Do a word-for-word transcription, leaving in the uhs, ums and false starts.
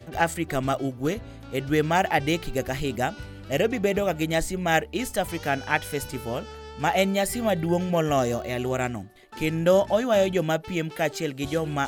Afrika ma Ugwe e dwe mar adek higa ka higa, Nairobi bedo ga gi nyasi mar East African Art Festival ma en nyasi maduong' moloyo e alworano, kendo oywayo joma piem kaachiel gi joma